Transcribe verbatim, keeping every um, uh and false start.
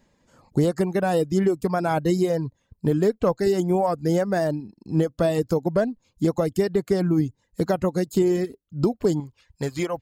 ku yeken gada ya dilyo kemana de yen ne lek to ke nyuot ne yemen ne pe to ben ye ko ke de ke lui e ka to ke che dupin ne zero